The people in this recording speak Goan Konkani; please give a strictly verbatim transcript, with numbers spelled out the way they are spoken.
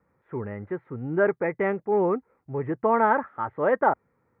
सुण्यांच्या सुंदर पेट्यांक पळोवन म्हज्या तोंडार हांसो येता.